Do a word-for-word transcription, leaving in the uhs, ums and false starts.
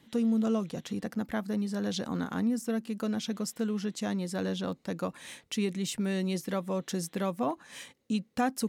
to immunologia, czyli tak naprawdę nie zależy ona ani z takiego naszego stylu życia, nie zależy od tego, czy jedliśmy niezdrowo, czy zdrowo. I ta